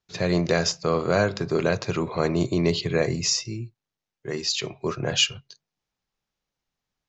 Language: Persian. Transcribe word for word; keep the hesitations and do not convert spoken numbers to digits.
بزرگترین دستاورد دولت روحانی اینه که رئیسی رئیس جمهور نشد.